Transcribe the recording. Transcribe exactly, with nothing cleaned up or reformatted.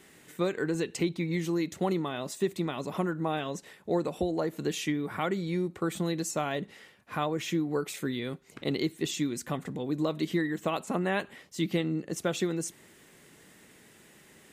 foot, or does it take you usually twenty miles, fifty miles, one hundred miles, or the whole life of the shoe? How do you personally decide how a shoe works for you and if a shoe is comfortable? We'd love to hear your thoughts on that. So you can, especially when this